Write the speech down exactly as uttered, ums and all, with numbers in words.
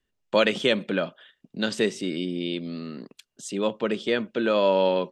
Por ejemplo, no sé si, si vos, por ejemplo,